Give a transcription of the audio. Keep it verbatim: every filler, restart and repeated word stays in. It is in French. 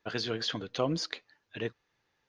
La résurrection de Tomsk, elle est